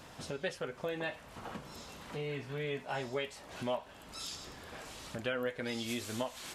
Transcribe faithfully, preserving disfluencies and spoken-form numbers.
So the best way to clean that is with a wet mop. I don't recommend you use the mop